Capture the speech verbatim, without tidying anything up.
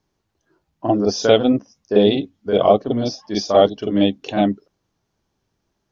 On the seventh day the alchemists decided to make camp.